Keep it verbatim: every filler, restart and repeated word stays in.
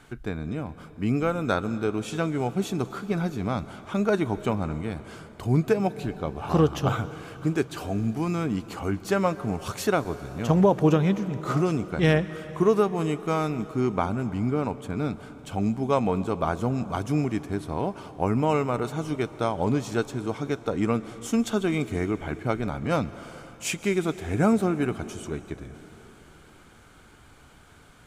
때는요, 민간은 나름대로 시장 규모가 훨씬 더 크긴 하지만 한 가지 걱정하는 게 돈 떼먹힐까 봐. 그렇죠. 근데 정부는 이 결제만큼은 확실하거든요. 정부가 보장해 주니까. 그러니까요. 예. 그러다 보니까 그 많은 민간 업체는 정부가 먼저 마중, 마중물이 돼서 얼마 얼마를 사주겠다, 어느 지자체도 하겠다, 이런 순차적인 계획을 발표하게 나면 쉽게 얘기해서 대량 설비를 갖출 수가 있게 돼요.